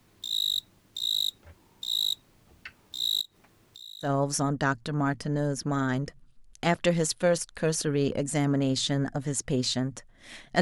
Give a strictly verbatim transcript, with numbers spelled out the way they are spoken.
Themselves on Doctor Martineau's mind after his first cursory examination of his patient, and